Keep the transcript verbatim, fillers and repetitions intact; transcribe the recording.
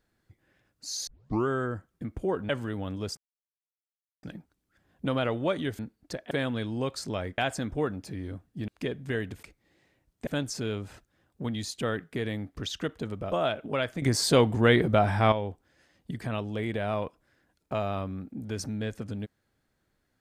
super important. Everyone listening, no matter what your family looks like, that's important to you. You get very defensive when you start getting prescriptive about it. But what I think is so great about how you kind of laid out um, this myth of the